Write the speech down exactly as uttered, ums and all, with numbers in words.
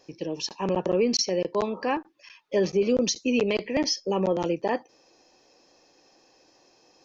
Amb la província de Conca, els dilluns i dimecres la modalitat